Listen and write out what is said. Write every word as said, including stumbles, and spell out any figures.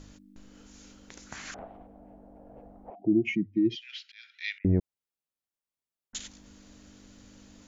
Включи песню стэн эминема.